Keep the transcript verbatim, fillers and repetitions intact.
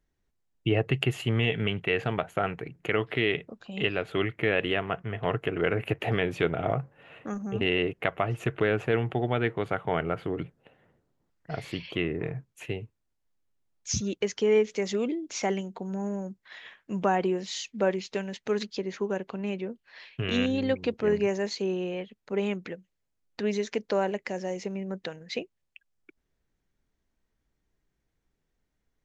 Fíjate que sí me, me interesan bastante. Creo que Ok. el azul quedaría ma- mejor que el verde que te mencionaba. Ujú. Eh, capaz y se puede hacer un poco más de cosas con el azul. Así que sí. Sí, es que de este azul salen como varios, varios tonos por si quieres jugar con ello. Y lo Mm, que entiendo. podrías hacer, por ejemplo, tú dices que toda la casa de ese mismo tono, ¿sí?